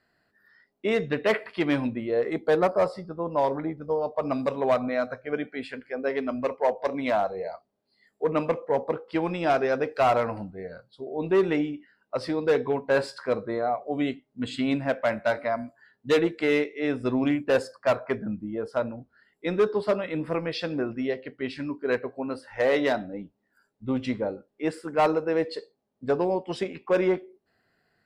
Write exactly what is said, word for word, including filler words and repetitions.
ਇਹ ਡਿਟੈਕਟ ਕਿਵੇਂ ਹੁੰਦੀ ਹੈ? ਇਹ ਪਹਿਲਾਂ ਤਾਂ ਅਸੀਂ ਜਦੋਂ ਨਾਰਮਲੀ ਜਦੋਂ ਆਪਾਂ ਨੰਬਰ ਲਵਾਉਂਦੇ ਆ ਤਾਂ ਕਈ ਵਾਰੀ ਪੇਸ਼ੈਂਟ ਕਹਿੰਦਾ ਕਿ ਨੰਬਰ ਪ੍ਰੋਪਰ ਨਹੀਂ ਆ ਰਿਹਾ। ਉਹ ਨੰਬਰ ਪ੍ਰੋਪਰ ਕਿਉਂ ਨਹੀਂ ਆ ਰਿਹਾ, ਦੇ ਕਾਰਨ ਹੁੰਦੇ ਆ। ਸੋ ਉਹਦੇ ਲਈ ਅਸੀਂ ਉਹਦੇ ਅੱਗੋਂ ਟੈਸਟ ਕਰਦੇ ਆ। ਉਹ ਵੀ ਇੱਕ ਮਸ਼ੀਨ ਹੈ ਪੈਂਟਾਕੈਮ, ਜਿਹੜੀ ਕਿ ਇਹ ਜ਼ਰੂਰੀ ਟੈਸਟ ਕਰਕੇ ਦਿੰਦੀ ਹੈ ਸਾਨੂੰ। ਇਹਦੇ ਤੋਂ ਸਾਨੂੰ ਇਨਫੋਰਮੇਸ਼ਨ ਮਿਲਦੀ ਹੈ ਕਿ ਪੇਸ਼ੈਂਟ ਨੂੰ ਕੈਰਾਟੋਕੋਨਸ ਹੈ ਜਾਂ ਨਹੀਂ। ਦੂਜੀ ਗੱਲ, ਇਸ ਗੱਲ ਦੇ ਵਿੱਚ ਜਦੋਂ ਤੁਸੀਂ ਇੱਕ ਵਾਰੀ